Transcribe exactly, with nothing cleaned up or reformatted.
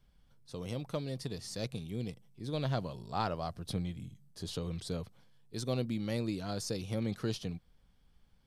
So with him coming into the second unit, he's going to have a lot of opportunity to show himself. It's going to be mainly, I would say, him and Christian.